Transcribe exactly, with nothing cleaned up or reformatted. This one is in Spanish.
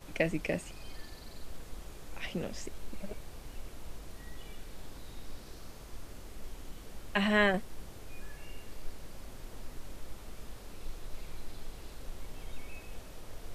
Casi, casi. Ay, no sé. Ajá.